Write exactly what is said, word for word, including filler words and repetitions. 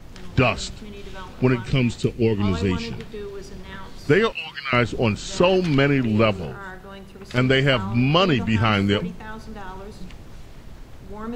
dust when it comes to organization. They are organized on so many levels, and they have money behind them.